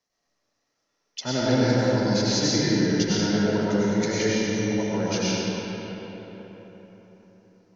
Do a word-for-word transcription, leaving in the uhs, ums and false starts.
China Mobile is a subsidiary of China Network Communications Corporation.